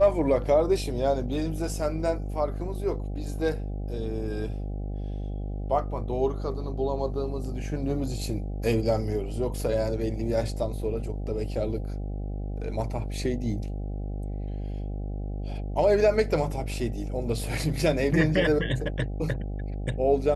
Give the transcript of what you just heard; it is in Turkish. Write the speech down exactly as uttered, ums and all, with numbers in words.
Estağfurullah kardeşim, yani bizim de senden farkımız yok. Biz de eee, bakma, doğru kadını bulamadığımızı düşündüğümüz için evlenmiyoruz. Yoksa yani belli bir yaştan sonra çok da bekarlık e, matah bir şey değil. Ama evlenmek de matah bir şey değil. Onu da söyleyeyim. Yani evlenince de böyle çok mutlu olacağım.